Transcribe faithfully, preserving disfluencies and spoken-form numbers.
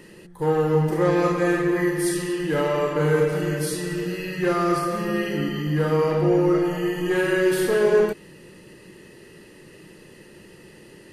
Contra nequitia petitias diaboli